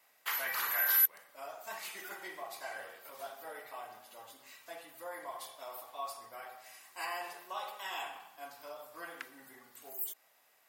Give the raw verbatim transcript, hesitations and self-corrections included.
Thank you, Harry. Uh, thank you very much, Harry, for that very kind introduction. Thank you very much uh, for asking me back. And like Anne and her brilliantly moving talk